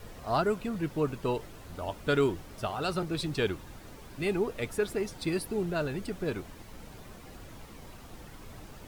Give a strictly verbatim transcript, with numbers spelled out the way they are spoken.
ఆరోగ్యం రిపోర్టుతో డాక్టరు చాలా సంతోషించారు. నేను ఎక్సర్సైజ్ చేస్తూ ఉండాలని చెప్పారు.